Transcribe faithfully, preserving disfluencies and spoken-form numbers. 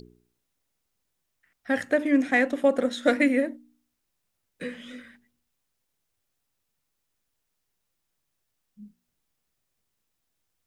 هختفي من حياته فترة شوية.